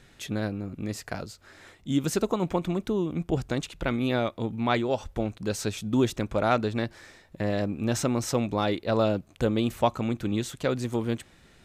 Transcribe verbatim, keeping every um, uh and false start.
né, no, nesse caso. E você tocou num ponto muito importante que para mim é o maior ponto dessas duas temporadas, né? É, nessa Mansão Bly, ela também foca muito nisso, que é o desenvolvimento